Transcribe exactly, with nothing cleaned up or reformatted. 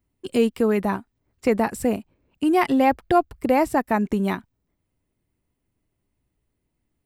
ᱟᱹᱭᱠᱟᱹᱣ ᱮᱫᱟ ᱪᱮᱫᱟᱜ ᱥᱮ ᱤᱧᱟᱹᱜ ᱞᱮᱯᱴᱚᱯ ᱠᱨᱮᱥ ᱟᱠᱟᱱ ᱛᱤᱧᱟᱹ ᱾